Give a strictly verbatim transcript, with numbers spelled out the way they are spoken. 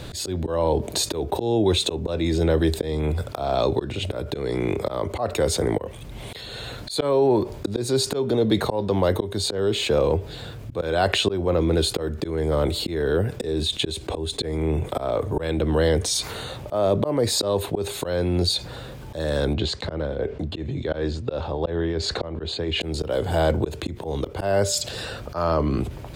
Obviously, we're all still cool. We're still buddies and everything. Uh, we're just not doing um, podcasts anymore. So this is still going to be called the Michael Caceres Show. But actually what I'm going to start doing on here is just posting uh, random rants uh, by myself with friends and just kind of give you guys the hilarious conversations that I've had with people in the past. Um,